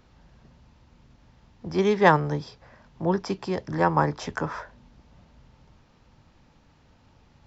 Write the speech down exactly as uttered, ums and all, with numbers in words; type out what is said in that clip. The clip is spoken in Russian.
деревянный мультики для мальчиков